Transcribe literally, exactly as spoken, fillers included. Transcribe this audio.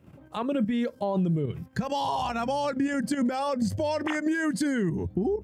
I'm gonna be on the moon. Come on, I'm on Mewtwo Mountain. Spawn me a Mewtwo. Ooh.